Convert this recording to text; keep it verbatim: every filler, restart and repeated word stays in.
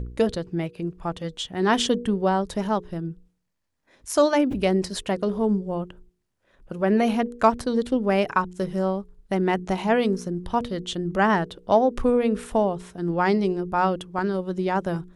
good at making pottage, and I should do well to help him. So they began to straggle homeward. But when they had got a little way up the hill, they met the herrings and pottage and bread, all pouring forth and winding about one over the other,